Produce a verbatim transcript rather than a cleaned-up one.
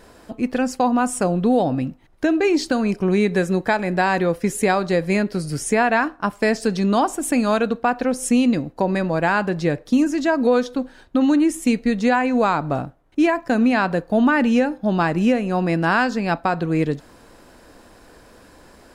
e transformação do homem. Também estão incluídas no calendário oficial de eventos do Ceará a festa de Nossa Senhora do Patrocínio, comemorada dia quinze de agosto no município de Aiuaba, e a Caminhada com Maria, Romaria em homenagem à padroeira de